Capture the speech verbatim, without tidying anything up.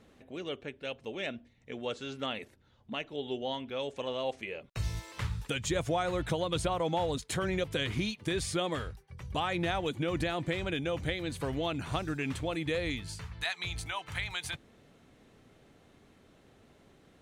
Wheeler picked up the win. It was his ninth. Michael Luongo, Philadelphia. The Jeff Weiler Columbus Auto Mall is turning up the heat this summer. Buy now with no down payment and no payments for one hundred twenty days. That means no payments.